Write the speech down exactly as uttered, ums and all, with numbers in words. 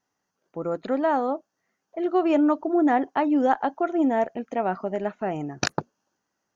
Por otro lado, el gobierno comunal ayuda a coordinar el trabajo de la faena.